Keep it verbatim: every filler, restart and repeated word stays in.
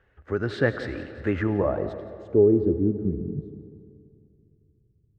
For the sexy, visualized stories of your dreams.